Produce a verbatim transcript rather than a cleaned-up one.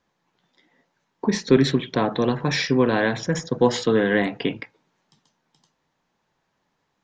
Questo risultato la fa scivolare al sesto posto del ranking.